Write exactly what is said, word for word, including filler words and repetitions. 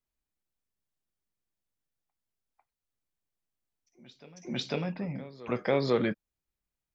Mas também tem, por acaso, olha,